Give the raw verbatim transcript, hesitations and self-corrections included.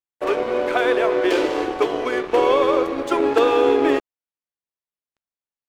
分开两边，都为梦中的